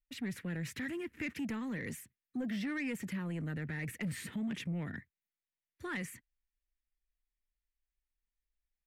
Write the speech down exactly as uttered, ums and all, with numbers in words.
cashmere sweater starting at fifty dollars, luxurious Italian leather bags, and so much more. Plus,